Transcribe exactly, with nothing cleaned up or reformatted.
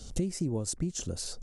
Daisy was speechless.